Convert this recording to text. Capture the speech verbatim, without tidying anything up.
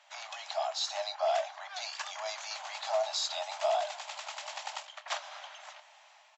Recon standing by. Repeat, U A V recon is standing by.